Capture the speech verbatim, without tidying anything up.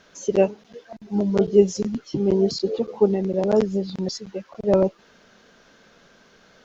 bashyira mu mugezi nk'ikimenyetso cyo kunamira abazize Jenoside yakorewe Abatutsi.